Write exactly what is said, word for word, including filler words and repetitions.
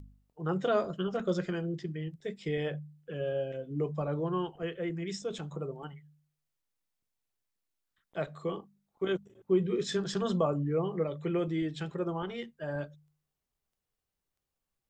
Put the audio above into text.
Un'altra un'altra cosa che mi è venuta in mente è che eh, lo paragono. Hai, hai mai visto C'è ancora domani? Ecco, que- quei due, se, se non sbaglio, allora quello di C'è ancora domani è